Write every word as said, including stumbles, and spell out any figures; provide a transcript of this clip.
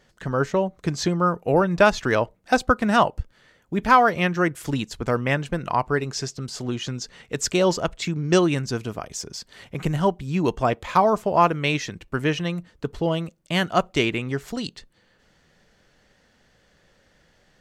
Commercial, consumer, or industrial, Esper can help. We power Android fleets with our management and operating system solutions. It scales up to millions of devices and can help you apply powerful automation to provisioning, deploying, and updating your fleet.